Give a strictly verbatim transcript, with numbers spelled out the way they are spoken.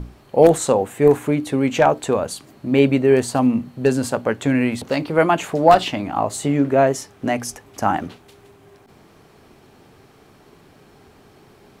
Also, feel free to reach out to us. Maybe there is some business opportunities. Thank you very much for watching. I'll see you guys next time.